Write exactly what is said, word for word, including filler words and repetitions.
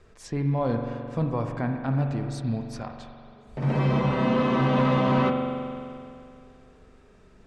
C-Moll von Wolfgang Amadeus Mozart.